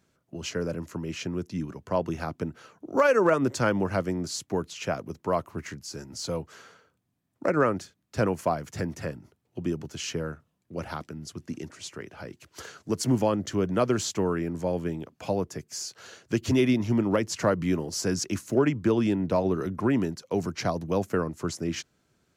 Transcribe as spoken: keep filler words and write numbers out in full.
We'll share that information with you. It'll probably happen right around the time we're having the sports chat with Brock Richardson. So right around ten oh five, ten ten, we'll be able to share what happens with the interest rate hike. Let's move on to another story involving politics. The Canadian Human Rights Tribunal says a forty billion dollars agreement over child welfare on First Nations